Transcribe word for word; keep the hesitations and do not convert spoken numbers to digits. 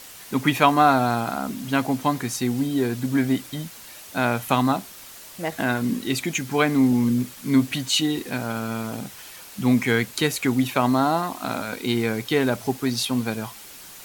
Donc oui, Pharma, à bien comprendre que c'est oui, W I, euh, Pharma. Merci. Euh, est-ce que tu pourrais nous, nous pitcher euh, donc, euh, qu'est-ce que oui Pharma euh, et euh, quelle est la proposition de valeur?